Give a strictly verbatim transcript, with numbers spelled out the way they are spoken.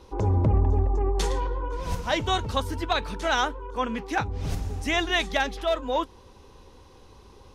हाइदर खसीजा घटना कौन मिथ्या जेल रे गैंगस्टर मौत